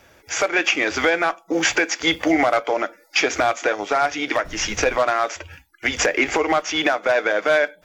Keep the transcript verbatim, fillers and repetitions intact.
Srdečně zve na ústecký půlmaraton šestnáctého září dva tisíce dvanáct. Více informací na w w w